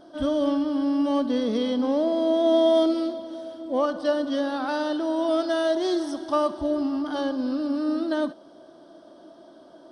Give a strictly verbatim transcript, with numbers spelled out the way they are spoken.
مدهنون وتجعلون رزقكم أنكم